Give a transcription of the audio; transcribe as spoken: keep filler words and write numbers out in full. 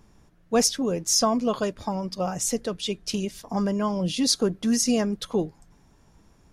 Westwood semble répondre à cet objectif en menant jusqu'au douzième trou.